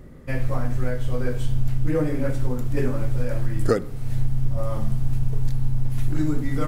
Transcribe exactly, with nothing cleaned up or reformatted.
and contract, so that's, we don't even have to go to bid on it for that reason. Good. Um, we would be very